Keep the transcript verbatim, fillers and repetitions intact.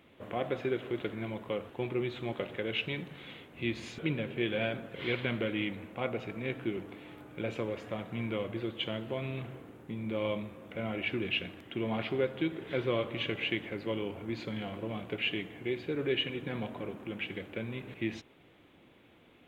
párbeszédet folytatni, nem akar kompromisszumokat keresni, hisz mindenféle érdembeli párbeszéd nélkül leszavazták mind a bizottságban, mind a plenáris ülésen. Tudomásul vettük, ez a kisebbséghez való viszonya a román többség részéről, és én itt nem akarok különbséget tenni, hisz